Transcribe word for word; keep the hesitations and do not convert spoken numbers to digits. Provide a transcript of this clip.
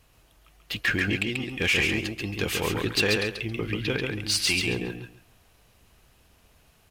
Die Königin erscheint in der Folgezeit immer wieder in Szenen